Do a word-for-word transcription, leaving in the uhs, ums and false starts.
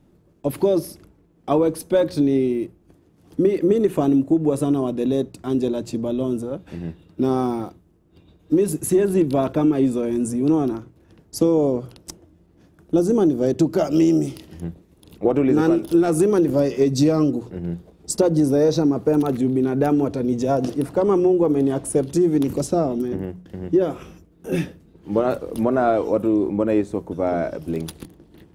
Of course, I would expect ni mi, mi ni fan mkubwa sana wa the late Angela Chibalonza. Mm-hmm. Na mi siwezi vaa kama hizo enzi, unaona? So lazima nivae tu kama mimi. Mm-hmm. What na, lazima nivae age yangu. Mm-hmm. Sitajizaesha mapema juu binadamu watanijaji. If kama Mungu ameni accept hivi niko sawa, man. Mm-hmm. Yeah. Mbona mbona watu mbona Yesu kuvaa bling?